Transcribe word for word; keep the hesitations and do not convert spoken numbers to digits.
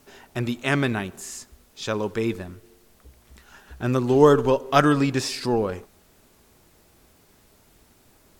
and the Ammonites shall obey them. And the Lord will utterly destroy